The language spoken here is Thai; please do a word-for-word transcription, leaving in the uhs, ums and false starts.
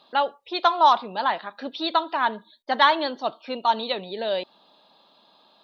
แล้วพี่ต้องรอถึงเมื่อไหร่คะคือพี่ต้องการจะได้เงินสดคืนตอนนี้เดี๋ยวนี้เลย